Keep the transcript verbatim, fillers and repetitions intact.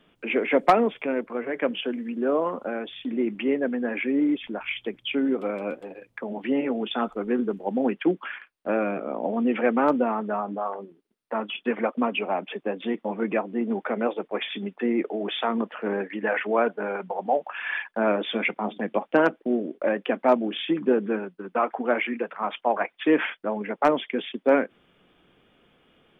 je, je pense qu'un projet comme celui-là, euh, s'il est bien aménagé, si l'architecture euh, convient au centre-ville de Bromont et tout, euh, on est vraiment dans, dans, dans, dans du développement durable. C'est-à-dire qu'on veut garder nos commerces de proximité au centre villageois de Bromont. Euh, ça, je pense, c'est important pour être capable aussi de, de, de, d'encourager le transport actif. Donc, je pense que c'est un